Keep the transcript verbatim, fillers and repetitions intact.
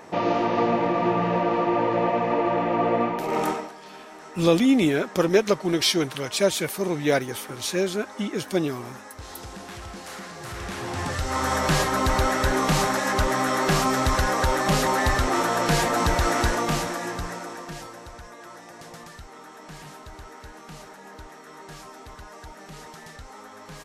La línia permet la connexió entre les xarxes ferroviàries francesa i espanyola.